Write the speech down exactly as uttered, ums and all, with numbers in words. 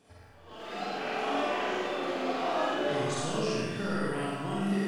The explosion occurred around one fifty.